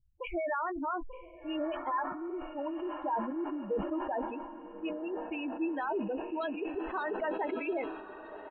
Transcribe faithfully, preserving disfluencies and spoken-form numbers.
हैरान हाँ कि ਇਹ ਐਪ ਮੇਰੀ ਫੋਨ ਦੀ ਕੈਮਰੇ ਦੀ ਵਰਤੋਂ ਕਰਕੇ ਕਿੰਨੀ ਤੇਜ਼ੀ ਨਾਲ ਵਸਤੂਆਂ ਦੀ ਪਛਾਣ ਕਰ ਸਕਦੀ ਹੈ।